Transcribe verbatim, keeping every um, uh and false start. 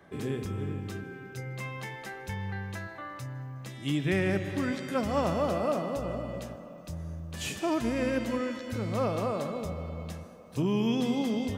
이래 볼까 저래 볼까 두